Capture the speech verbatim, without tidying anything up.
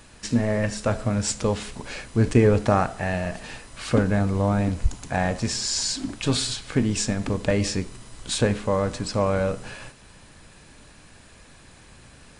Snares, that kind of stuff. We'll deal with that uh, further down the line. Uh, this is just pretty simple, basic, straightforward tutorial.